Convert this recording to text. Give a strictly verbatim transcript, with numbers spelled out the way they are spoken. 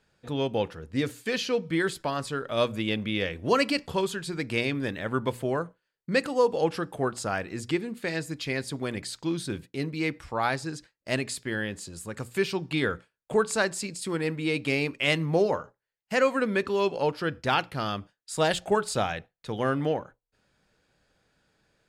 Michelob Ultra, the official beer sponsor of the N B A. Want to get closer to the game than ever before? Michelob Ultra Courtside is giving fans the chance to win exclusive N B A prizes and experiences like official gear, courtside seats to an N B A game, and more. Head over to michelob ultra dot com slash courtside to learn more.